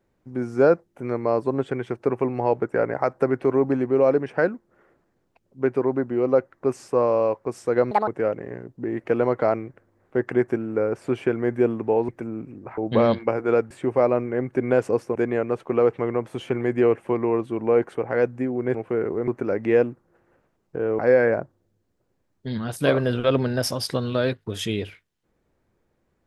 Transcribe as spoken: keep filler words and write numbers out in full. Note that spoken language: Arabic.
بالذات انا ما اظنش اني شفت له فيلم هابط يعني، حتى بيت الروبي اللي بيقولوا عليه مش حلو، بيت الروبي بيقول لك قصة قصة جامدة موت يعني، بيكلمك عن فكرة ال- السوشيال ميديا اللي بوظت ال... وبقى امم. مبهدلة الدنيا فعلا، قيمة الناس أصلا الدنيا، الناس كلها بقت مجنونة بالسوشيال ميديا والفولورز واللايكس والحاجات دي، ونسموا في قيمة الأجيال آه، وحقيقة يعني. أمم، هتلاقي ف... بالنسبة لهم الناس أصلا لايك وشير.